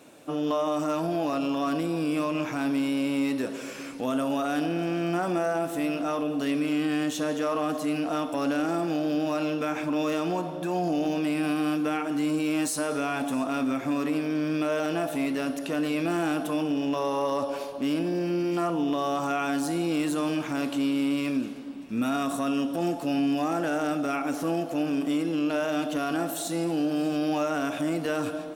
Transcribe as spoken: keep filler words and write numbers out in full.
الله هو الغني الحميد ولو أن ما في الأرض من شجرة أقلام والبحر يمده من بعده سبعة أبحر ما نفدت كلمات الله إن الله عزيز حكيم ما خلقكم ولا بعثكم إلا كنفس واحدة